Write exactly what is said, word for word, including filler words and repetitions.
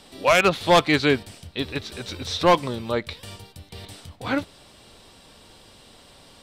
Why the fuck is it? It it's it's it's struggling. Like, why the